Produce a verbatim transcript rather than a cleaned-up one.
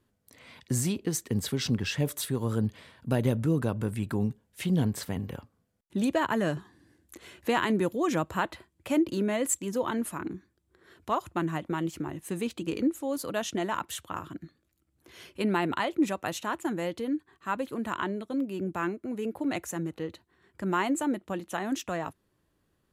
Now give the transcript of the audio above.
Sie ist inzwischen Geschäftsführerin bei der Bürgerbewegung Finanzwende. Liebe alle, wer einen Bürojob hat, kennt E-Mails, die so anfangen. Braucht man halt manchmal für wichtige Infos oder schnelle Absprachen. In meinem alten Job als Staatsanwältin habe ich unter anderem gegen Banken wegen Cum-Ex ermittelt, gemeinsam mit Polizei und Steuer.